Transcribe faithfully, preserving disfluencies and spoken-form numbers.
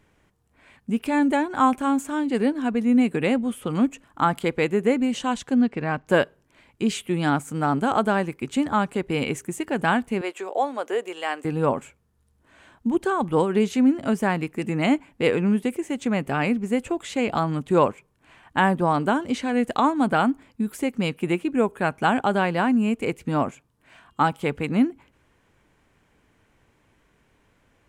Diken'den Altan Sancar'ın haberine göre bu sonuç A K P'de de bir şaşkınlık yarattı. İş dünyasından da adaylık için A K P'ye eskisi kadar teveccüh olmadığı dillendiriliyor. Bu tablo rejimin özelliklerine ve önümüzdeki seçime dair bize çok şey anlatıyor. Erdoğan'dan işaret almadan yüksek mevkideki bürokratlar adaylığa niyet etmiyor. A K P'nin